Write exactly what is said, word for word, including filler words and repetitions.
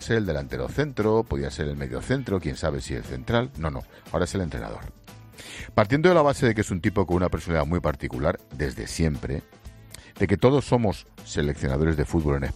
ser el delantero centro, podía ser el medio centro, quién sabe si el central. No, no, ahora es el entrenador. Partiendo de la base de que es un tipo con una personalidad muy particular, desde siempre, de que todos somos seleccionadores de fútbol en